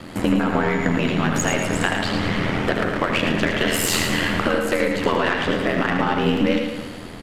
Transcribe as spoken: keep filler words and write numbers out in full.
The thing about more competing websites is that the proportions are just closer to what would actually fit my body.